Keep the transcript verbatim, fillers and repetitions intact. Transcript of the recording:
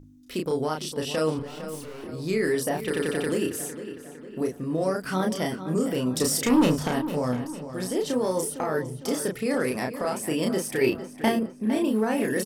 People watch the show years after release, with more content moving to streaming platforms. Residuals are disappearing across the industry, and many writers